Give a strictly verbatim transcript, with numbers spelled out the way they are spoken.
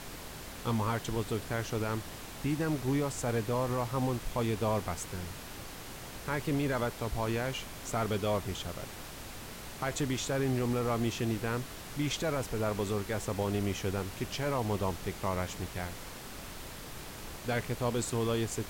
اما هرچه بزرگتر شدم دیدم گویا سر دار را همون پای دار بستند. هر که می رود تا پایش سر به دار می شود. هرچه بیشتر این جمله را می شنیدم بیشتر از پدر بزرگ عصبانی می شدم که چرا مدام تکرارش می کرد. در کتاب سودای ستاره